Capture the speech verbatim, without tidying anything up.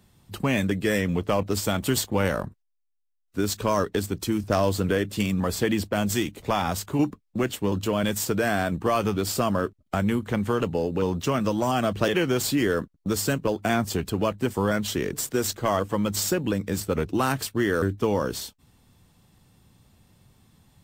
Twin the game without the center square. This car is the two thousand eighteen Mercedes-Benz E-Class Coupe, which will join its sedan brother this summer. A new convertible will join the lineup later this year. The simple answer to what differentiates this car from its sibling is that it lacks rear doors.